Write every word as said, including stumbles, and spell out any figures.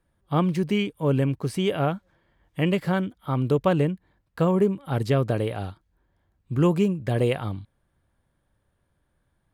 ᱟᱢ ᱡᱩᱫᱤ ᱚᱞᱮᱢ ᱠᱩᱥᱤᱭᱟᱜᱼᱟ, ᱮᱱᱰᱮᱠᱷᱟᱱ ᱟᱢ ᱫᱚ ᱯᱟᱞᱮᱱ ᱠᱟᱹᱣᱰᱤᱢ ᱟᱨᱡᱟᱣ ᱫᱟᱲᱮᱭᱟᱜᱼᱟ ᱾ ᱵᱞᱚᱜᱤᱝ ᱫᱟᱲᱮᱭᱟᱜ ᱟᱢ ᱾